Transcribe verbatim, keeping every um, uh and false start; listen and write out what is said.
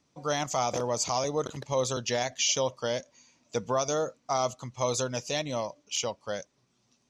grandfather was Hollywood composer Jack Shilkret, the brother of composer Nathaniel Shilkret.